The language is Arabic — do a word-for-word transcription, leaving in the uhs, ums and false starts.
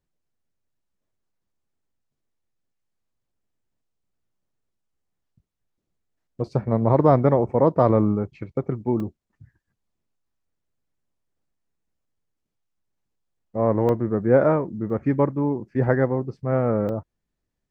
بس احنا النهارده عندنا اوفرات على التيشيرتات البولو. اه، اللي هو بيبقى بياقة، وبيبقى فيه برضو في حاجة برضو اسمها